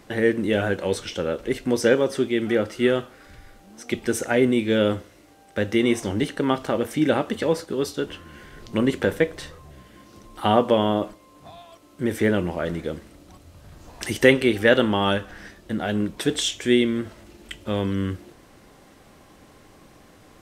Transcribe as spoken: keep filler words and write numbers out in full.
Helden ihr halt ausgestattet habt. Ich muss selber zugeben, wie auch hier, es gibt es einige, bei denen ich es noch nicht gemacht habe. Viele habe ich ausgerüstet, noch nicht perfekt, aber mir fehlen auch noch einige. Ich denke, ich werde mal in einem Twitch-Stream ähm,